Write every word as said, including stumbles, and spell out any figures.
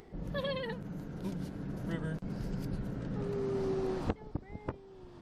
River.